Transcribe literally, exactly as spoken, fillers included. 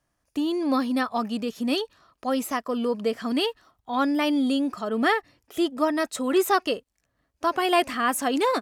तिन महिनाअघिदेखि नै पैसाको लोभ देखाउने अनलाइन लिङ्कहरूमा क्लिक गर्न छोडिसकेँ। तपाईँलाई थाहा छैन?